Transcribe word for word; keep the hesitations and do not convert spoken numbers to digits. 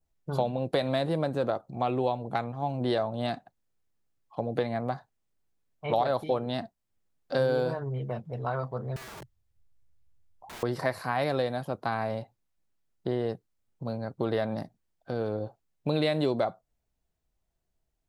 ของมึงเป็นไหมที่มันจะแบบมารวมกันห้องเดียวเงี้ยของมึงเป็นงั้นปะไอ้ร้อยกว่าแบบที่คนเนี้ยเออมีเพื่อนมีแบบเป็นร้อยกว่าคนก็โอ้ยคล้ายๆกันเลยนะสไตล์ที่มึงกับกูเรียนเนี่ยเออมึงเรียนอยู่แบบ